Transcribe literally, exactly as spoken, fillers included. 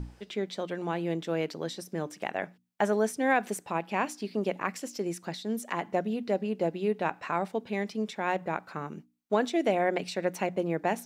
to your children while you enjoy a delicious meal together. As a listener of this podcast, you can get access to these questions at w w w dot powerful parenting tribe dot com. Once you're there, make sure to type in your best